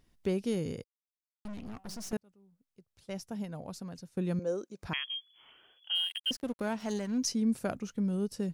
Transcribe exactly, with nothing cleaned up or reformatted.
begge og så sætter du et plaster henover, som altså følger med i pakken. Det skal du gøre halvanden time, før du skal møde til